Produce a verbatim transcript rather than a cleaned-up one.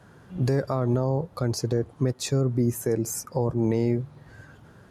They are now considered mature B cells or naive.